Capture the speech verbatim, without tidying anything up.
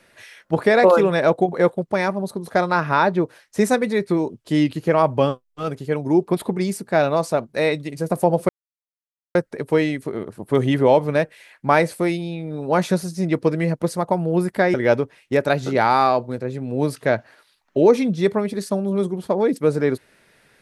Porque era Foi. aquilo, né? Eu, acom- eu acompanhava a música dos caras na rádio, sem saber direito que, que, que era uma banda, que, que era um grupo. Quando eu descobri isso, cara, nossa, é, de de certa forma foi, foi, foi, foi horrível, óbvio, né? Mas foi uma chance assim, de eu poder me aproximar com a música e, tá ligado? Ir atrás de álbum, ir atrás de música. Hoje em dia, provavelmente eles são um dos meus grupos favoritos brasileiros.